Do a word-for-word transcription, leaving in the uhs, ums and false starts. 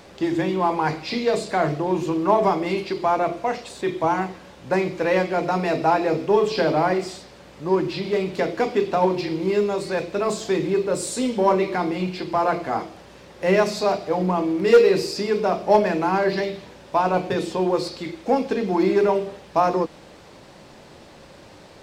que venha o Matias Cardoso novamente para participar da entrega da medalha dos Gerais no dia em que a capital de Minas é transferida simbolicamente para cá. Essa é uma merecida homenagem para pessoas que contribuíram para o